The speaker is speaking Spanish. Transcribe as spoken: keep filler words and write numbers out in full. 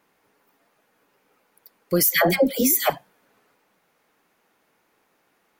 pues date prisa.